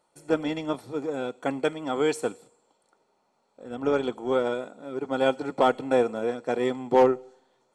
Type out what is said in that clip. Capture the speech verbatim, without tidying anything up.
is the meaning of uh, condemning ourselves. നമ്മൾ പറയില്ല ഒരു മലയാളത്തിൽ ഒരു പാട്ടുണ്ടായിരുന്നു, കരയുമ്പോൾ